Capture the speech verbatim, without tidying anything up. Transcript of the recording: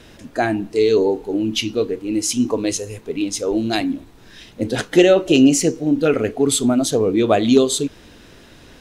o con un chico que tiene cinco meses de experiencia o un año. Entonces creo que en ese punto el recurso humano se volvió valioso.